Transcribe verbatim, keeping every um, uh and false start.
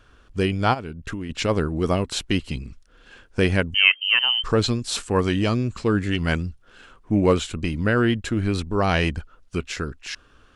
They nodded to each other without speaking. They had presents for the young clergyman who was to be married to his bride, the church.